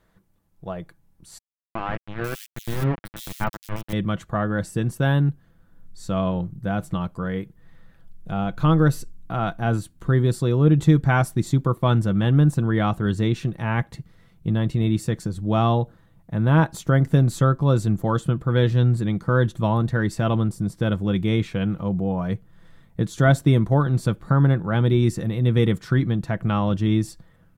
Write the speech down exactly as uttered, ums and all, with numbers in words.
like five years. Haven't made much progress since then, so that's not great. Uh, Congress, uh, as previously alluded to, passed the Superfunds Amendments and Reauthorization Act in nineteen eighty-six as well, and that strengthened CERCLA's enforcement provisions and encouraged voluntary settlements instead of litigation. Oh boy. It stressed the importance of permanent remedies and innovative treatment technologies,